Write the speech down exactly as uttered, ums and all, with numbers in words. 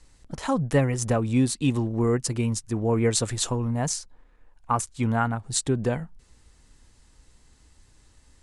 "But how darest thou use evil words against the warriors of His Holiness?" asked Eunana, who stood there.